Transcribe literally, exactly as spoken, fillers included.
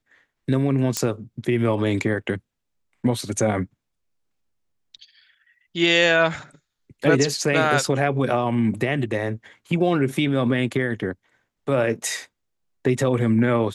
No one wants a female main character most of the time. Yeah, I mean, that's that's saying not. that's what happened with um Dan Dan. He wanted a female main character, but they told him no.